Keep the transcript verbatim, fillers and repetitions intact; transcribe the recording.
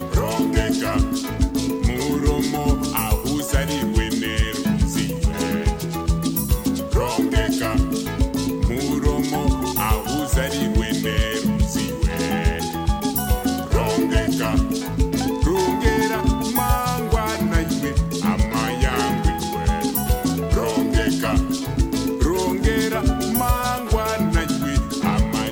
Rongeka muromo ahuzariwe neruzive. Rongeka muromo ahuzariwe neruzive. Rongeka rongera mangwana iwe amayangwe. Rongeka rongera mangwana